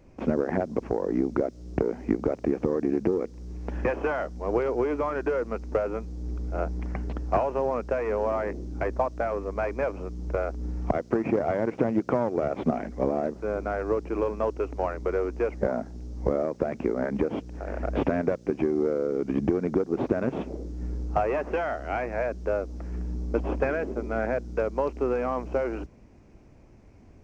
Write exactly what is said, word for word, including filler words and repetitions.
never had before. You've got uh, you've got the authority to do it. Yes, sir. Well, we, we're going to do it, Mister President. Uh, I also want to tell you, well, I, I thought that was a magnificent... Uh, I appreciate I understand you called last night. Well, I... Uh, and I wrote you a little note this morning, but it was just... Yeah. Well, thank you. And just I, I, stand up. Did you uh, did you do any good with Stennis? Uh, yes, sir. I had uh, Mister Stennis, and I had uh, most of the armed services...